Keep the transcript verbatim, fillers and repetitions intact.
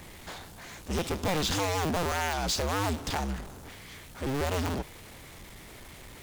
He could put his hand over her. I said, all right, Tyler, are you ready?